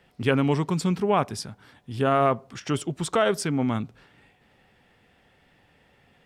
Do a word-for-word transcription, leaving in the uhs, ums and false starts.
Я не можу концентруватися. Я щось упускаю в цей момент.